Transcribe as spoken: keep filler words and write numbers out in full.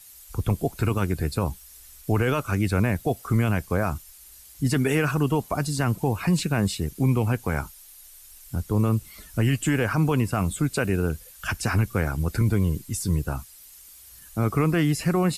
보통 꼭 들어가게 되죠. 올해가 가기 전에 꼭 금연할 거야. 이제 매일 하루도 빠지지 않고 한 시간씩 운동할 거야. 또는 일주일에 한 번 이상 술자리를 갖지 않을 거야. 뭐 등등이 있습니다. 그런데 이 새로운